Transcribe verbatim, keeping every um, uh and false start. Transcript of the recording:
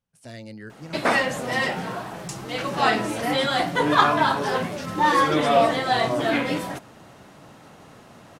thing, and you're, you know.